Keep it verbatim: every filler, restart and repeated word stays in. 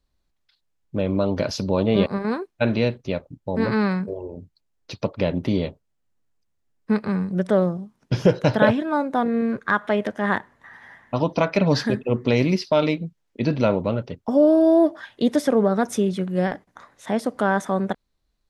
Memang nggak semuanya ya. Mm-mm. Kan dia tiap momen Mm-mm. oh, cepet ganti ya. Mm-mm. Betul. Terakhir nonton apa itu Kak? Aku terakhir Hospital Playlist paling. Itu udah lama banget ya. Oh, itu seru banget sih juga. Saya suka soundtrack.